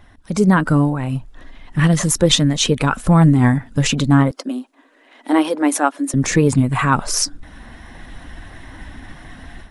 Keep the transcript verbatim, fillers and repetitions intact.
I did not go away. I had a suspicion that she had got Thorn there, though she denied it to me, and I hid myself in some trees near the house.